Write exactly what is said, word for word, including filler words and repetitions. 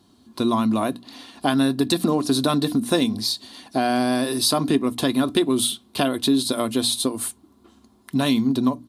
the limelight, and uh, the different authors have done different things. Uh, some people have taken other people's characters that are just sort of named and not